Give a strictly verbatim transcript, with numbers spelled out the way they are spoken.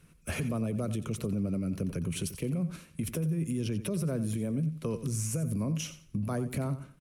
chyba najbardziej kosztownym elementem tego wszystkiego i wtedy, jeżeli to zrealizujemy, to z zewnątrz bajka